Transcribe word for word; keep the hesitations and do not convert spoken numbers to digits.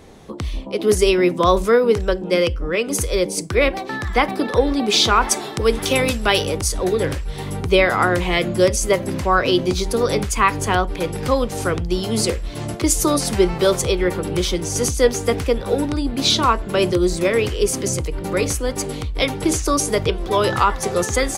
It was a revolver with magnetic rings in its grip that could only be shot when carried by its owner. There are handguns that require a digital and tactile pin code from the user, pistols with built-in recognition systems that can only be shot by those wearing a specific bracelet, and pistols that employ optical sensors